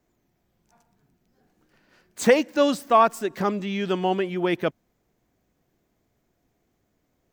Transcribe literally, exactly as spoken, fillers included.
Take those thoughts that come to you the moment you wake up